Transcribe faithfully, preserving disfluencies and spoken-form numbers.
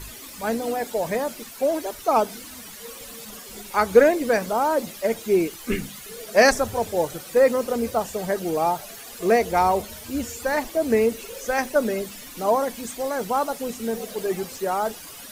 mas não é correto com os deputados. A grande verdade é que essa proposta teve uma tramitação regular, legal, e certamente, certamente, na hora que isso for levado a conhecimento do Poder Judiciário,